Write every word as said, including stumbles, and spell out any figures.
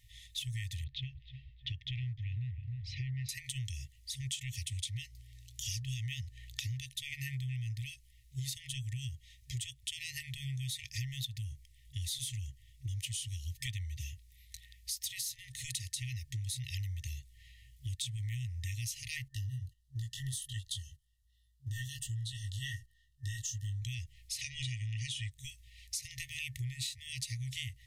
소개해드렸죠. 적절한 불안은 삶의 생존과 성취를 가져오지만 과도하면 강박적인 행동을 만들어 이성적으로 부적절한 행동인 것을 알면서도 이 스스로 멈출 수가 없게 됩니다. 스트레스는 그 자체가 나쁜 것은 아닙니다. 어찌 보면 내가 살아있다는 느낌일 수도 있죠. 내가 존재하기에 내 주변과 상호작용을 할 수 있고 상대방이 보낸 신호와 자극이